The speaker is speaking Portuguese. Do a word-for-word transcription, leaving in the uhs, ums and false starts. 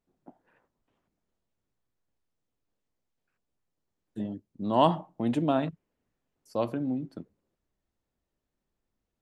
Sim. Nó, ruim demais. Sofre muito.